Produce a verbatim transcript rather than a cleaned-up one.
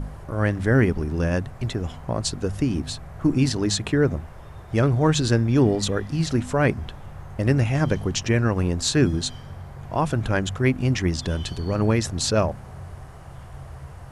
are invariably led into the haunts of the thieves, who easily secure them. Young horses and mules are easily frightened, and in the havoc which generally ensues, oftentimes great injury is done to the runaways themselves.